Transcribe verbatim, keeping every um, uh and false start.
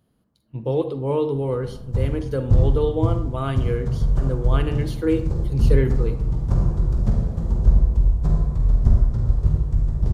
Both world wars damaged the Moldolwan vineyards and the wine industry considerably.